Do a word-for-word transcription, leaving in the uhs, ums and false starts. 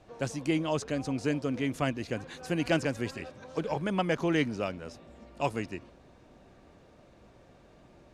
dass sie gegen Ausgrenzung sind und gegen Feindlichkeit. Das finde ich ganz, ganz wichtig. Und auch immer mehr Kollegen sagen das. Auch wichtig.